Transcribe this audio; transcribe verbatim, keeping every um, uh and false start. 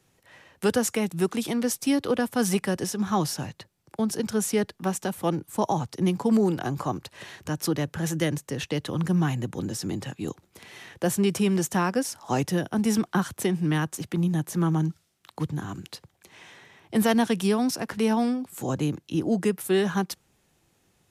Wird das Geld wirklich investiert oder versickert es im Haushalt? Uns interessiert, was davon vor Ort in den Kommunen ankommt. Dazu der Präsident des Städte- und Gemeindebundes im Interview. Das sind die Themen des Tages, heute an diesem achtzehnten März. Ich bin Nina Zimmermann. Guten Abend. In seiner Regierungserklärung vor dem E U-Gipfel hat